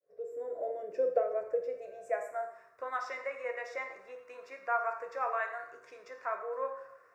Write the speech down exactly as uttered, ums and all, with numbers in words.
Ordusunun onuncu dağıtıcı diviziyasının Tonaşendə yerləşən yeddinci dağıtıcı alayının ikinci taburu